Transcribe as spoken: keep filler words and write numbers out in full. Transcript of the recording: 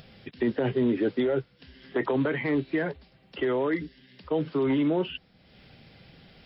distintas iniciativas de convergencia que hoy confluimos